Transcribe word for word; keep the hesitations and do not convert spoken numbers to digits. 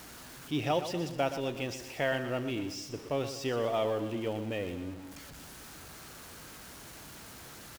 He helps in his battle against Karen Ramis, the post-zero hour Leon Main.